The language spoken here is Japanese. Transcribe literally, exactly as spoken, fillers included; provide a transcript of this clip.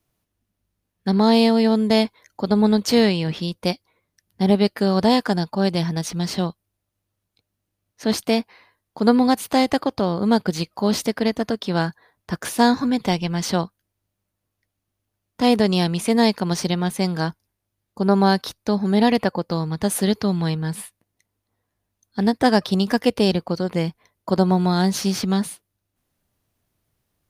名前を呼んで子供の注意を引いて、なるべく穏やかな声で話しましょう。そして、子供が伝えたことをうまく実行してくれたときは、たくさん褒めてあげましょう。態度には見せないかもしれませんが、子供はきっと褒められたことをまたすると思います。あなたが気にかけていることで子供も安心します。